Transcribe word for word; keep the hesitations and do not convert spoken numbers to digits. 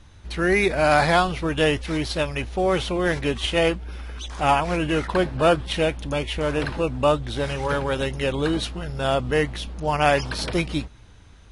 Three uh, hounds were day three seventy-four, so we're in good shape. Uh, I'm going to do a quick bug check to make sure I didn't put bugs anywhere where they can get loose when uh, big one-eyed stinky